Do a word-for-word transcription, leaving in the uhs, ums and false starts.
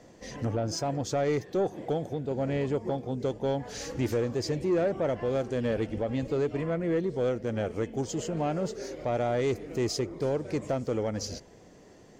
Nos lanzamos a esto conjunto con ellos, conjunto con diferentes entidades para poder tener equipamiento de primer nivel y poder tener recursos humanos para este sector que tanto lo va a necesitar.